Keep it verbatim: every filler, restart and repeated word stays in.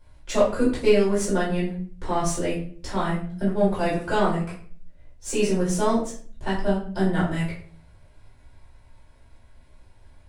Chop cooked veal with some onion, parsley, thyme and one clove of garlic. Season with salt, pepper and nutmeg.